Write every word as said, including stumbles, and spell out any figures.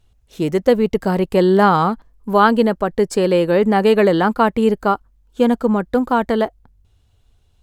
எதுத்த வீட்டுக்காரிக்கெல்லாம் வாங்கின பட்டுச் சேலைகள், நகைகள் எல்லாம் காட்டியிருக்கா. எனக்கு மட்டும் காட்டல.